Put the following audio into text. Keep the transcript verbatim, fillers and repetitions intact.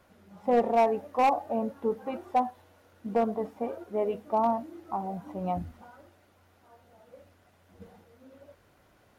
Se radicó en Tupiza, donde se dedicaba a la enseñanza.